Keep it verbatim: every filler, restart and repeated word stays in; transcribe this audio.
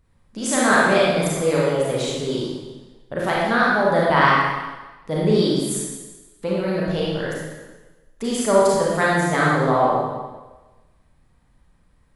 These are not written as clearly as they should be, but if I cannot hold them back, then these, fingering the papers, these go to the friends down below.